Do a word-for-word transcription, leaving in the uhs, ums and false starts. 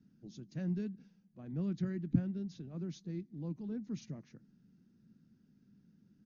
It's attended by military dependents and other state and local infrastructure.